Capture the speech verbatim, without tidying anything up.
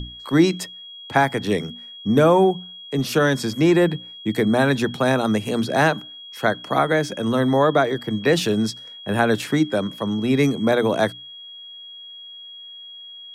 Greet packaging. No insurance is needed. You can manage your plan on the Hims app, track progress, and learn more about your conditions and how to treat them from leading medical experts.